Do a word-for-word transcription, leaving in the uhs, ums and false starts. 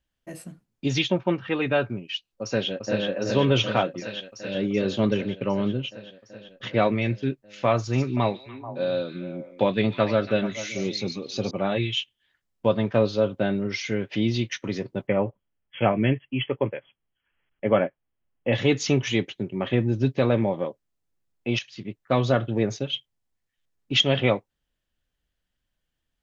Essa. Existe um fundo de realidade nisto, ou seja, eh, as ondas de rádio eh, e as ondas micro-ondas realmente fazem mal. Ahm, podem causar danos eh, cere- cerebrais, podem causar danos eh, físicos, por exemplo, na pele. Realmente isto acontece. Agora, a rede cinco G, portanto, uma rede de telemóvel em específico, causar doenças, isto não é real.